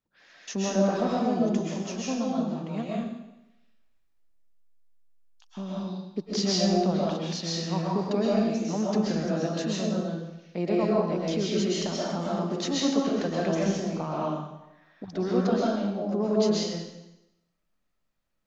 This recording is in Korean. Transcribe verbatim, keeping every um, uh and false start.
주말에도 하루는 무조건 출근한단 말이야? 아, 그치. 몸도 안 좋지. 아, 그것도 할 말이 있어. 아무튼 그래서 내 친구는 이래 갖고는 애 키우기 쉽지 않다. 그 친구도 그땐 어렸으니까 뭐 놀러 다니고 뭐 그러고 지냈.